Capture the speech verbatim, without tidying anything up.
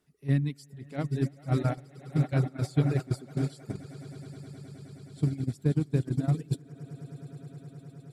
inextricable a la encarnación de Jesucristo, su ministerio terrenal.